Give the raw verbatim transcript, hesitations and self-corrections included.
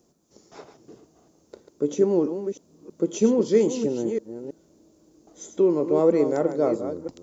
почему почему женщины стонут во время оргазма